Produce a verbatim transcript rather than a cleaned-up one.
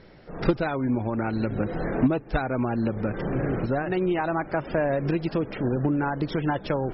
ፍትሃዊ መሆን አለበት መታረም አለበት ዛነኝ ዓለም አቀፍ ድርጅቶች ቡና ድርጅቶች ናቸው